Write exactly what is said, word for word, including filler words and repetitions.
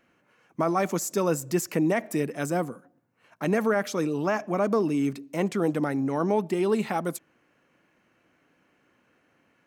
My life was still as disconnected as ever. I never actually let what I believed enter into my normal daily habits